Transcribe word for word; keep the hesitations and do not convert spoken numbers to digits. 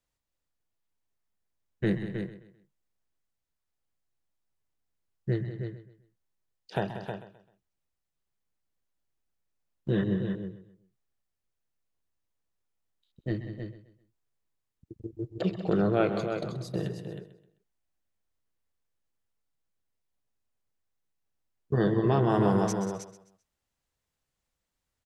うん、うん、うん、うん、うん。はい、はい。うん、うん、うん。うん、うんうん。結構長いかったんですね。うん、まあまあまあまあまあまあ。